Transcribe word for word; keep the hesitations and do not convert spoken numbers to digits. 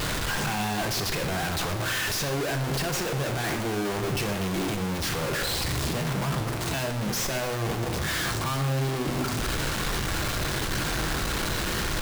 Uh, let's just get that out as well. So um, tell us a little bit about your journey in this work. Yeah, wow. Um, so I